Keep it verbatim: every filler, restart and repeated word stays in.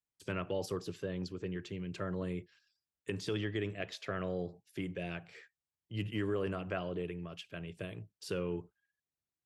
spin up all sorts of things within your team internally. Until you're getting external feedback, you, you're really not validating much of anything. So